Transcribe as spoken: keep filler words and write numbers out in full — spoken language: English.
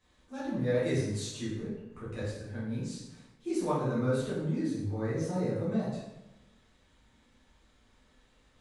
Vladimir isn't stupid, protested her niece. He's one of the most amusing boys I ever met.